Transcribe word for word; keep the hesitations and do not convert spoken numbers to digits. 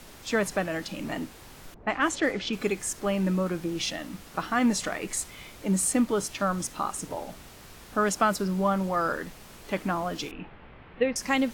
Sure, it's about entertainment. I asked her if she could explain the motivation behind the strikes in the simplest terms possible. Her response was one word: technology. There's kind of